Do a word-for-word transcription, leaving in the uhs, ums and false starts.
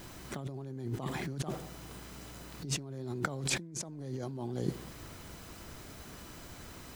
教導我哋明白曉得，以致我哋能夠清心嘅仰望你。